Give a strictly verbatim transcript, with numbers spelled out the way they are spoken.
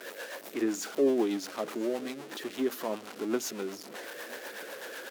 It is always heartwarming to hear from the listeners.